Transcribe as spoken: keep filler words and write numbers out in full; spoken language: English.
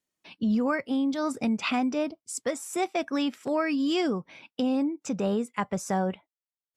your angels intended specifically for you in today's episode.